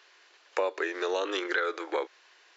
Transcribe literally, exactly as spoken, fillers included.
Папа и Милана играют в баб.